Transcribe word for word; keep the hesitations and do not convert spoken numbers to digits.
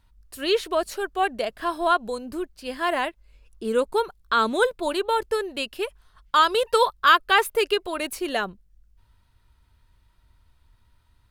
ত্রিশ বছর পর দেখা হওয়া বন্ধুর চেহারার এরকম আমূল পরিবর্তন দেখে আমি তো আকাশ থেকে পড়েছিলাম!